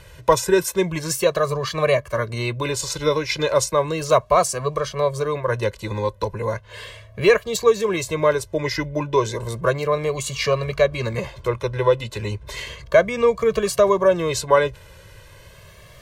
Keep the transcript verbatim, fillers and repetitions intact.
в посредственной близости от разрушенного реактора, где и были сосредоточены основные запасы выброшенного взрывом радиоактивного топлива. Верхний слой земли снимали с помощью бульдозеров с бронированными усеченными кабинами, только для водителей. Кабины укрыты листовой броней, и самолет